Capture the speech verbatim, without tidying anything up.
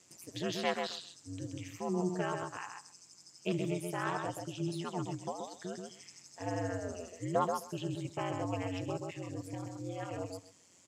Cette recherche du fond de mon cœur a élevé ça parce que je me suis rendu compte que euh, lorsque je ne suis pas dans la joie pure de servir,